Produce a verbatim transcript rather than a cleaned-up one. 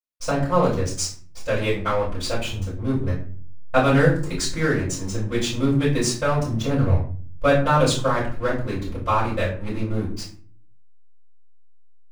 Psychologists, studying our perceptions of movement, have unearthed experiences in which movement is felt in general, but not ascribed correctly to the body that really moves.